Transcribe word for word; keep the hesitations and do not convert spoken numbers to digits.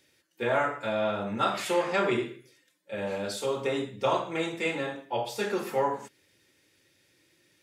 They are uh, not so heavy, uh, so they don't maintain an obstacle for